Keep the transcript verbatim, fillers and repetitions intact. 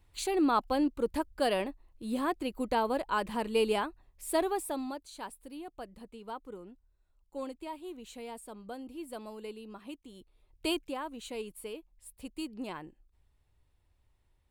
क्षणमापन पृथक्करण ह्या त्रिकूटावर आधारलेल्या सर्वसंमत शास्त्रीय पद्धती वापरून कोणत्याही विषयासंबंधी जमवलेली माहिती ते त्या विषयीचे स्थितिज्ञान.